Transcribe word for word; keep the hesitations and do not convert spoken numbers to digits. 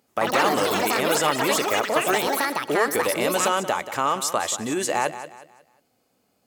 by downloading the Amazon Music app for free, or go to amazon dot com slash news ad.